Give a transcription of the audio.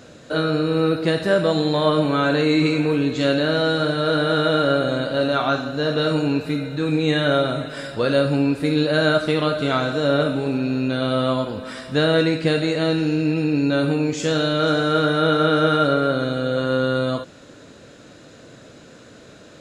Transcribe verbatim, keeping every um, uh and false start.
أن كتب الله عليهم الجلاء لعذبهم في الدنيا ولهم في الآخرة عذاب النار ذلك بأنهم شاقوا